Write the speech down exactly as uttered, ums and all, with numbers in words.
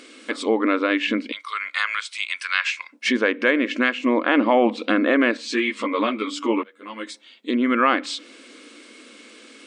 its organisations, including Amnesty International. She's a Danish national and holds an M S c from the London School of Economics in Human Rights.